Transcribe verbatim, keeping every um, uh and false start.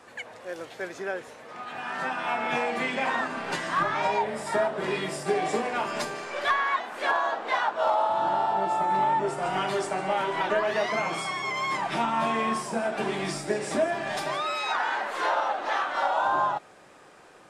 Felicidades. Esta mano está mal, a ver allá atrás. A esa tristeza.